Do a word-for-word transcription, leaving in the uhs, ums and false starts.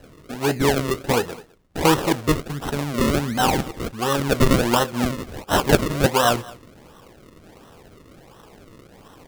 we're dealing with COVID. Social distancing, wearing masks, wearing the leggings, looking the gloves.